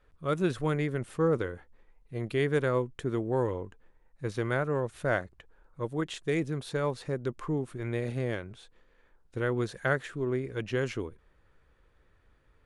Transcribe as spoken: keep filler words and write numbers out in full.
Others went even further and gave it out to the world as a matter of fact, of which they themselves had the proof in their hands, that I was actually a Jesuit.